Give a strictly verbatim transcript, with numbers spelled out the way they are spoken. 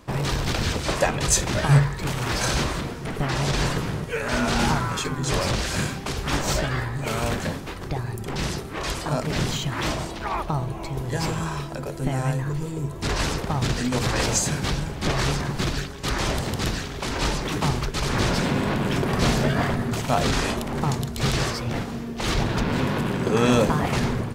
Damn it. I should be swaying. Uh, okay. Done. Uh, shot. All too yeah, I got the knife. In your face. Five. Ugh.